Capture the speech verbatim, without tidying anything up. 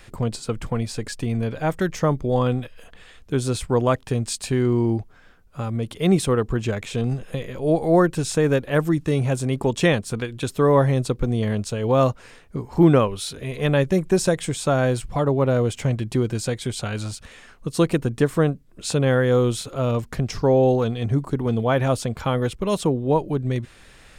consequences of twenty sixteen, that after Trump won, there's this reluctance to uh, make any sort of projection or, or to say that everything has an equal chance, that it just throw our hands up in the air and say, well, who knows? And I think this exercise, part of what I was trying to do with this exercise is let's look at the different scenarios of control and, and who could win the White House and Congress, but also what would maybe